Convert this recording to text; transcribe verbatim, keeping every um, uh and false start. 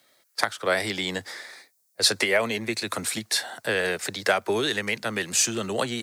Tak skal du have, Helene. Altså, det er jo en indviklet konflikt, øh, fordi der er både elementer mellem syd og nord i